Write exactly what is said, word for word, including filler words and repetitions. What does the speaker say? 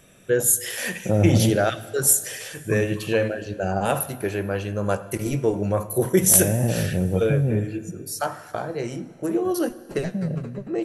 e Aham. girafas, né? A gente já imagina a África, já imagina uma tribo, alguma coisa. É, Mas exatamente. o safari aí, curioso, é,